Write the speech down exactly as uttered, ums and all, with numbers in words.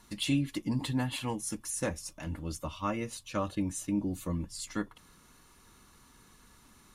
It achieved international success and was the highest charting single from "Stripped".